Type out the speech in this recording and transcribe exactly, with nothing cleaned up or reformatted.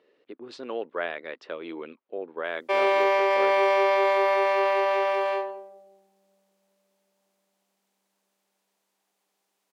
It was an old rag, I tell you, an old rag not worth the